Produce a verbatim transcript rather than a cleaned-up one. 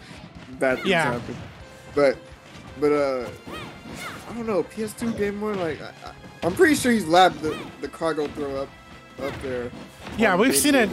bad things yeah. happen. But, but uh, I don't know. P S two Game Boy, like I, I, I'm pretty sure he's labbed the the cargo throw up up there. Yeah, we've seen it.